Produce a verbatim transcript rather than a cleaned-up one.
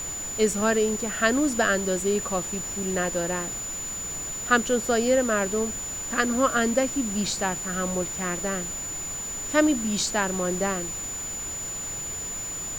اظهار اینکه هنوز به اندازه کافی پول ندارد. همچون سایر مردم تنها اندکی بیشتر تحمل کردن، کمی بیشتر ماندن.